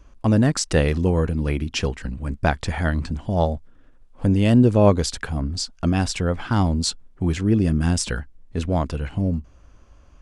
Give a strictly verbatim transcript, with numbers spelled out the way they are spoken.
On the next day, Lord and Lady Chiltern went back to Harrington Hall. When the end of August comes, a master of hounds, who is really a master, is wanted at home.